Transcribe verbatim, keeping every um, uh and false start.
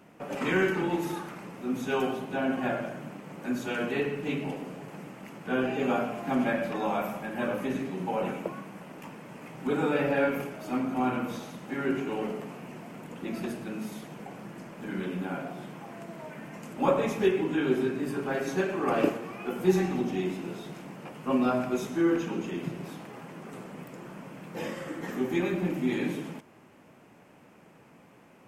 Miracles themselves don't happen, and so dead people don't ever come back to life and have a physical body. Whether they have some kind of spiritual existence, who really knows? What these people do is that, is that they separate the physical Jesus from the, the spiritual Jesus. If you're feeling confused,